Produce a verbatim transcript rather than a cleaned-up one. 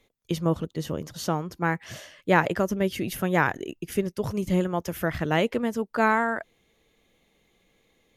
is mogelijk dus wel interessant. Maar ja, ik had een beetje zoiets van, ja, ik vind het toch niet helemaal te vergelijken met elkaar.